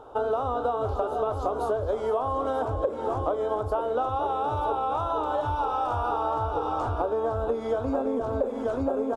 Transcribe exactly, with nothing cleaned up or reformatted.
الله داشت از بس شمس ایوانه ایوان الله علی علی علی علی علی